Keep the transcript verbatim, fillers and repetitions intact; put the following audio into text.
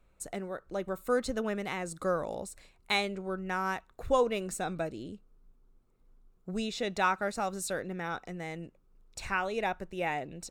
and we're like refer to the women as girls and we're not quoting somebody, we should dock ourselves a certain amount and then tally it up at the end